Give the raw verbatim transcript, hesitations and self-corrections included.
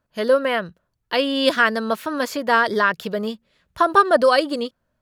Hello ꯃꯦꯝ, ꯑꯩ ꯍꯥꯟꯅ ꯃꯐꯝ ꯑꯁꯤꯗ ꯂꯥꯛꯈꯤꯕꯅꯤ꯫ ꯐꯝꯐꯝ ꯑꯗꯨ ꯑꯩꯒꯤꯅꯤ꯫